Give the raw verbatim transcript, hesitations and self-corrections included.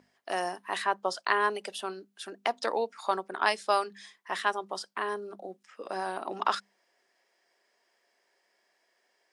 Uh, hij gaat pas aan. Ik heb zo'n, zo'n app erop, gewoon op een iPhone. Hij gaat dan pas aan op uh, om acht